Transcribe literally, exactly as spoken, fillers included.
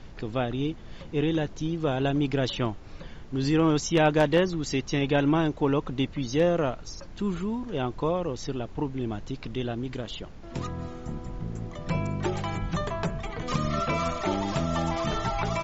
variées et relatives à la migration. Nous irons aussi à Agadez où se tient également un colloque depuis hier, toujours et encore sur la problématique de la migration.